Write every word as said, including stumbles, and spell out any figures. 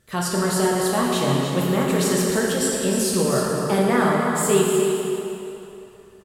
Customer satisfaction with mattresses purchased in store. And now, save